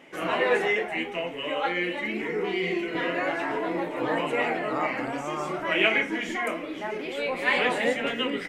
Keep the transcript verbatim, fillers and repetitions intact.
Il y avait plusieurs.